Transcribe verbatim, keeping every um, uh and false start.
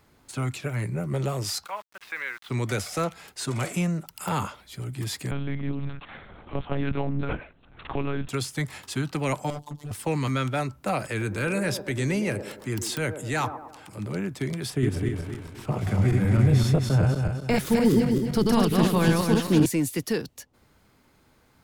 Ukraina, men landskapet ser mer ut som Odessa. Zooma in. Ah, georgiska legionen. Vad fan gör de där? Kolla utrustning. Ser ut att vara A-forma, men vänta. Är det där en S P G nio? Bildsök? Ja. Men då är det tyngre strider. Fan, kan vi missa så här? F O I, Totalförsvarets forskningsinstitut.